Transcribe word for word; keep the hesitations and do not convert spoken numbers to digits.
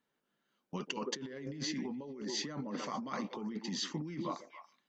O to tele ai nisi o mau le siama o le wha mai COVID is furuiwa.